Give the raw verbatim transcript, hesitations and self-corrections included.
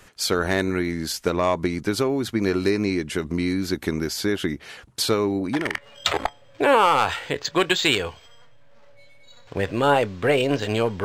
Sir Henry's, the Lobby. There's always been a lineage of music in this city. So, you know... Ah, it's good to see you. With my brains and your brains...